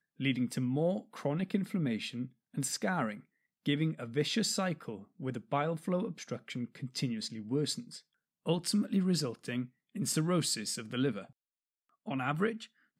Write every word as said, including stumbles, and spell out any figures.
leading to more chronic inflammation and scarring, giving a vicious cycle where the bile flow obstruction continuously worsens, ultimately resulting in cirrhosis of the liver. On average,